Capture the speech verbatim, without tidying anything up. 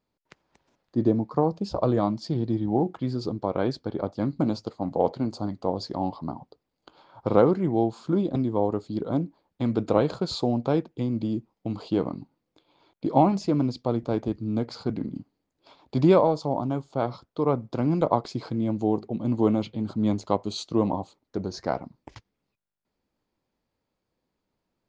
Die Demokratiese Alliansie het die rioolkrisis in Parys by die adjunkminister van water en sanitasie aangemeld. Rou riool vloei in die Waalrivier in en bedreig gesondheid en die omgewing. Die A N C-munisipaliteit het niks gedoen nie. Die D A sal aanhou veg totdat dringende aksie geneem word om inwoners en gemeenskappe stroomaf te beskerm.